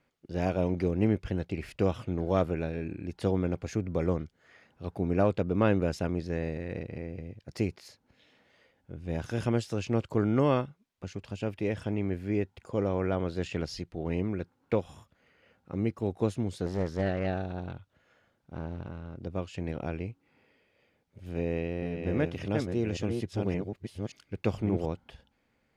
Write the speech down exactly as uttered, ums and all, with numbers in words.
זה היה רעיון גאוני מבחינתי לפתוח נורה וליצור ממנה פשוט בלון. רק הוא מילא אותה במים ועשה מזה עציץ. ואחרי חמש עשרה שנות קולנוע, פשוט חשבתי איך אני מביא את כל העולם הזה של הסיפורים לתוך המיקרוקוסמוס הזה. זה היה הדבר שנראה לי. ובאמת הכנסתי לשון סיפורים לתוך נורות.